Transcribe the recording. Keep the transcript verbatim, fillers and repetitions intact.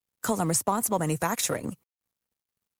Call them Responsible Manufacturing.